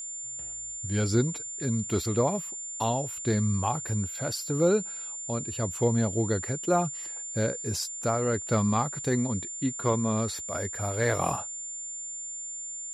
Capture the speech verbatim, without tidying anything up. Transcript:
Wir sind in Düsseldorf auf dem Markenfestival und ich habe vor mir Roger Kettler. Er ist Director Marketing und E-Commerce bei Carrera.